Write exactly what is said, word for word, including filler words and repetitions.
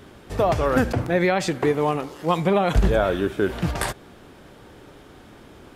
Sorry. Maybe I should be the one one below. Yeah, you should.